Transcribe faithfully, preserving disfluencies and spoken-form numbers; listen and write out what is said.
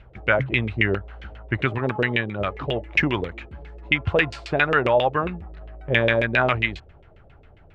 back in here because we're going to bring in uh, Cole Kubelik. He played center at Auburn, and now he's